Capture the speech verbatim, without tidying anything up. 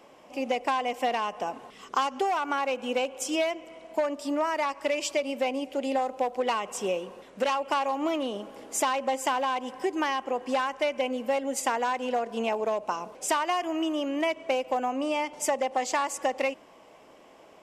de cale ferată. A doua mare direcție, continuarea creșterii veniturilor populației. Vreau ca românii să aibă salarii cât mai apropiate de nivelul salariilor din Europa. Salariul minim net pe economie să depășească trei